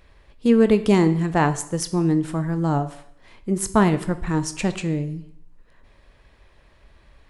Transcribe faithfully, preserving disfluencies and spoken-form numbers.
He would again have asked this woman for her love, in spite of her past treachery.